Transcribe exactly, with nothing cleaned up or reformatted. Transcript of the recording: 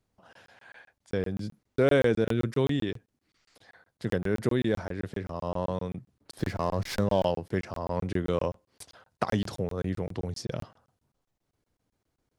对对对，就周易，就感觉周易还是非常非常深奥、非常这个大一统的一种东西啊。